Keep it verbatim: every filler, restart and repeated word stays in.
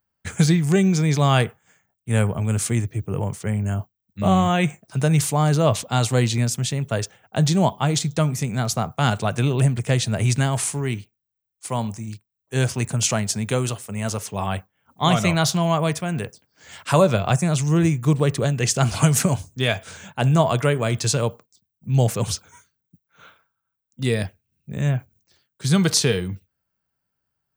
Because he rings and he's like, you know, I'm going to free the people that want freeing now. Mm. Bye. And then he flies off as Rage Against the Machine plays. And do you know what? I actually don't think that's that bad. Like the little implication that he's now free from the earthly constraints and he goes off and he has a fly. I Why think not? That's an all right way to end it. However, I think that's a really good way to end a standalone film. Yeah. And not a great way to set up more films. Yeah. Yeah. Because number two,